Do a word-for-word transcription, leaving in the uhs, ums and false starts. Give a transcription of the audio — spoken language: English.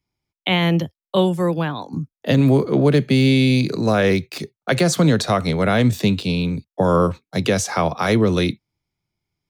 and overwhelm. And w- would it be like, I guess when you're talking, what I'm thinking, or I guess how I relate